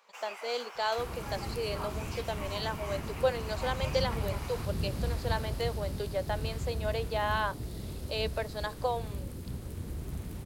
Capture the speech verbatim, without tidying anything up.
bastante delicado que está sucediendo mucho también en la juventud. Bueno, y no solamente en la juventud, porque esto no es solamente de juventud, ya también, señores, ya eh, personas con